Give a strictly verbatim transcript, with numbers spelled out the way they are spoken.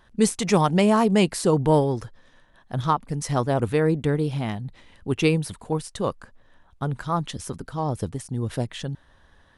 "Mister John, may I make so bold?" And Hopkins held out a very dirty hand, which James of course took, unconscious of the cause of this new affection.